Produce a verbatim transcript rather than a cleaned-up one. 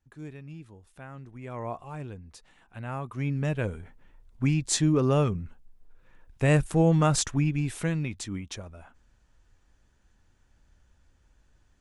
Good and evil found we are our island and our green meadow, we two alone. Therefore must we be friendly to each other.